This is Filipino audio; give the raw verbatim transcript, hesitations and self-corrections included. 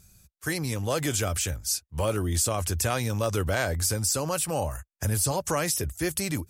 Premium luggage options, buttery soft Italian leather bags, and so much more. And it's all priced at fifty to